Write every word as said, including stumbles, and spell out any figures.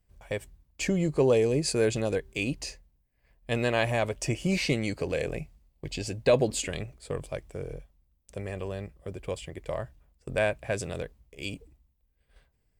I have two ukuleles, so there's another eight. And then I have a Tahitian ukulele, which is a doubled string, sort of like the, the mandolin or the twelve-string guitar. So that has another eight.